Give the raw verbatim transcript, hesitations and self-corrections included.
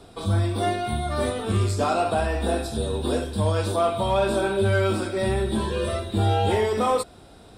He's got a bag that's filled with toys for boys and girls again. Here goes